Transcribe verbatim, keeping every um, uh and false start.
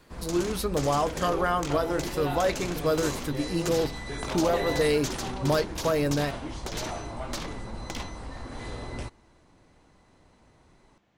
lose in the wild card round, whether it's to the Vikings, whether it's to the Eagles, whoever they might play in that.